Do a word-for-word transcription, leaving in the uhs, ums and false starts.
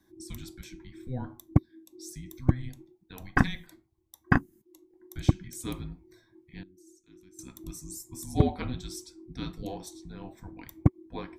So just bishop e four, c three, now we take, bishop e seven, and as I said, this is this is all kind of just dead lost now for white. Black